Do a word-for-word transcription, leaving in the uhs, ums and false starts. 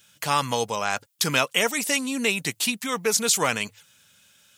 Com mobile app to mail everything you need to keep your business running